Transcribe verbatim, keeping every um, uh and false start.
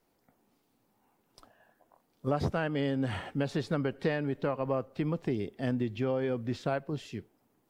Last time in message number ten, we talked about Timothy and the joy of discipleship.